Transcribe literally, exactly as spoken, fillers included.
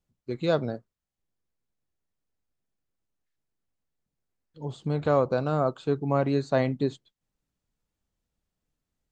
देखिए आपने। उसमें क्या होता है ना, अक्षय कुमार ये साइंटिस्ट